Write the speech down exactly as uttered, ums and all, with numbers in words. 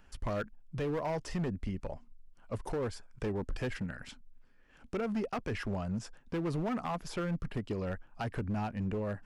part, they were all timid people. Of course, they were petitioners. But of the uppish ones, there was one officer in particular I could not endure.